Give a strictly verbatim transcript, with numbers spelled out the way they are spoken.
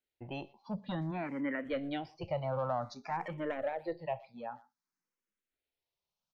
Fu pioniere nella diagnostica neurologica e nella radioterapia.